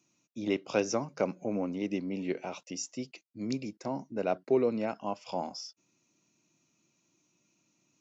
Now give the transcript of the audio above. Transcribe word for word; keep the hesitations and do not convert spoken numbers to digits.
Il est présent comme aumônier des milieux artistiques, militant de la Polonia en France.